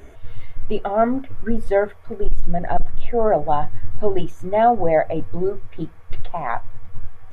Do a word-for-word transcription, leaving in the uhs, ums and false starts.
The armed reserve policemen of Kerala Police now wear a blue peaked cap.